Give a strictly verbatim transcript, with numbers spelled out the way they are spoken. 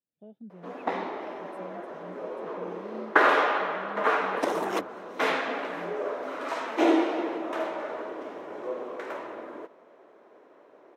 gesprochen. Sie hat schon